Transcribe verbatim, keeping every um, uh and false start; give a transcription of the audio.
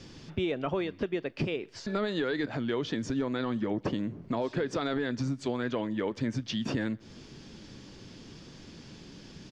变，然后也特别的 caves。那边有一个很流行是用那种游艇，然后可以在那边就是做那种游艇是几天。